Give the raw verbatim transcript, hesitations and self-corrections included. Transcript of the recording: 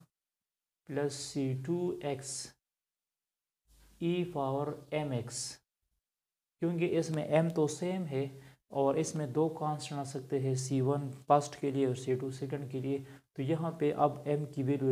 plus c to x e power mx, क्योंकि इसमें m तो सेम है और इसमें दो कांस्टेंट आ सकते हैं, सी वन फर्स्ट के लिए और सी टू सेकंड के लिए, तो यहाँ पे अब m की वैल्यू